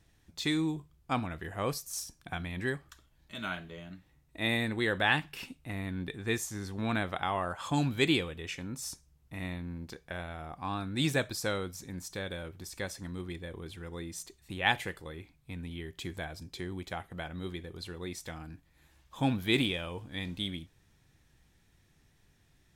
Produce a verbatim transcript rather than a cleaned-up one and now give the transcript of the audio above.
Two, I'm one of your hosts. I'm Andrew. And I'm Dan. And we are back, and this is one of our home video editions. And uh, on these episodes, instead of discussing a movie that was released theatrically in the year two thousand two, we talk about a movie that was released on home video and D V D.